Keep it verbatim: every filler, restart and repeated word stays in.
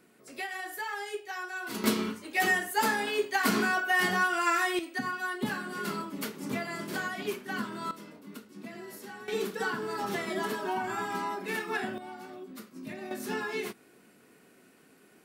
Si quieres ser gitana, si quieres ser gitana, pero la gitana mañana. Si quieres ser gitana, si quieres ser gitana, pero la que vuelva. Si quieres ser